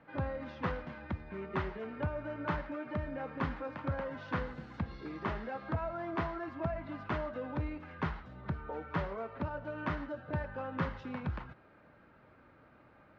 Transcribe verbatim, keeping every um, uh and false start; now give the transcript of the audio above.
patient. He didn't know the night would end up in frustration. He'd end up blowing all his wages for the week, or for a cuddle and a peck on the cheek.